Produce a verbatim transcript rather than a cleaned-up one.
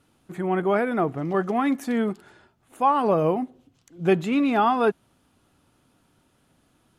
If you want to go ahead and open, we're going to follow the genealogy